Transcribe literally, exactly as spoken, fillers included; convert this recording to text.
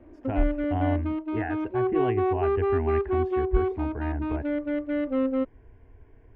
It's tough. Um, yeah, it's, I feel like it's a lot different when it comes to your personal brand, but